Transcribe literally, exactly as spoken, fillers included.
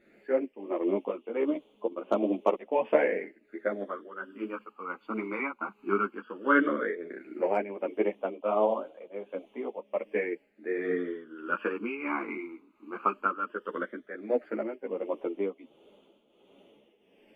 Tuve una reunión con el T D M, conversamos un par de cosas, eh, fijamos algunas líneas de acción inmediata. Yo creo que eso es bueno, eh, los ánimos también están dados en, en ese sentido por parte de, de la Seremía, y me falta hablar cierto con la gente del M O B solamente, pero hemos entendido que